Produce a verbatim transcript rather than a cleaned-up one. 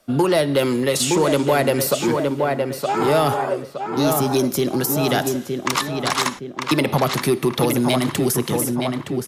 Bullet them, let's show them boy them something. Show them boy them something. Yeah. Easy Gentin, on the see that. Give me the power to kill two thousand men in two seconds.